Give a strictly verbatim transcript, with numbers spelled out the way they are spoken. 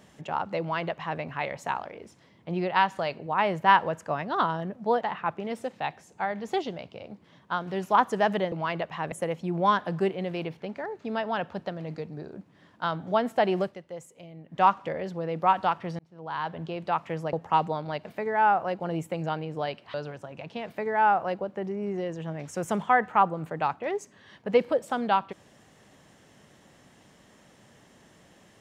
job, they wind up having higher salaries. And you could ask, like, why is that? What's going on? Well, that happiness affects our decision making. Um, there's lots of evidence wind up having that if you want a good innovative thinker, you might want to put them in a good mood. Um, one study looked at this in doctors, where they brought doctors into the lab and gave doctors like a problem, like figure out like one of these things on these like where it's like I can't figure out like what the disease is or something. So some hard problem for doctors, but they put some doctors